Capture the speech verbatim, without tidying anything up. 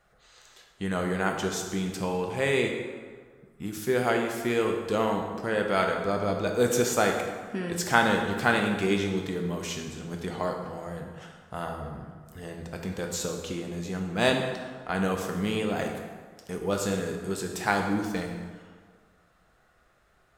You know, you're not just being told, hey, you feel how you feel, don't pray about it, blah, blah, blah. It's just like, hmm. it's kind of, you're kind of engaging with your emotions and with your heart more. And, um, and I think that's so key. And as young men, I know for me, like, it wasn't, a, it was a taboo thing